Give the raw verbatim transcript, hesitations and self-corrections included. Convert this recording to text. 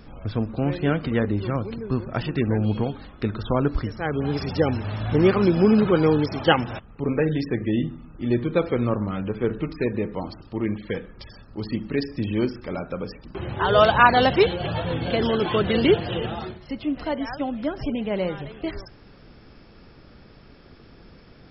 Nous sommes conscients qu'il y a des gens qui peuvent acheter nos moutons, quel que soit le prix. Pour Ndeye Lissa Gueye, il est tout à fait normal de faire toutes ces dépenses pour une fête aussi prestigieuse qu'à la Tabaski. C'est une tradition bien sénégalaise.